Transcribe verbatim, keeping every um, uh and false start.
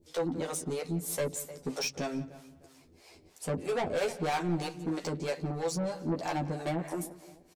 Richtung ihres Lebens selbst zu bestimmen. Seit über elf Jahren lebt sie mit der Diagnose mit einer bemerkenswerten